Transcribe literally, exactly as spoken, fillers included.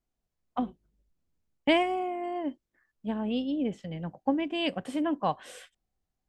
あ、ええ、いや、いい、いいですね。なんかコメディ、私なんか、